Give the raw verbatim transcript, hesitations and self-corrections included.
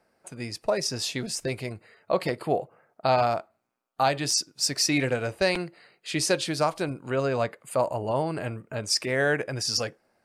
to these places, she was thinking, okay, cool. Uh, I just succeeded at a thing. She said she was often really like felt alone and, and scared. And this is like